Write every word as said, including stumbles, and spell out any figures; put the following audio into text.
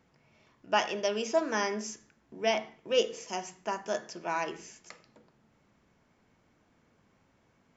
but in the recent months red rates have started to rise